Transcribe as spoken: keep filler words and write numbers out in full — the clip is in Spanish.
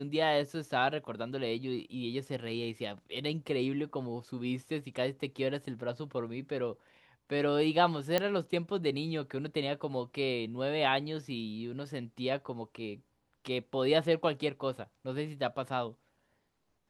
Un día de eso estaba recordándole a ello y, y ella se reía y decía, era increíble como subiste y casi te quiebras el brazo por mí, pero, pero digamos, eran los tiempos de niño que uno tenía como que nueve años y uno sentía como que, que podía hacer cualquier cosa. No sé si te ha pasado.